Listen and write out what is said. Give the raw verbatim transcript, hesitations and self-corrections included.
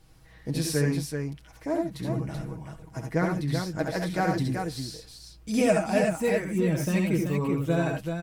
and just say, just say, I've got to do another one. I've got to do. I've got to do this. Yeah, I think. Yeah, thank you for that.